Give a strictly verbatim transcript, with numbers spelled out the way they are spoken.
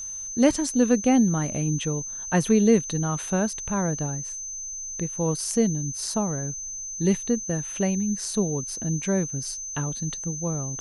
Let us live again, my angel, as we lived in our first paradise, before sin and sorrow lifted their flaming swords and drove us out into the world.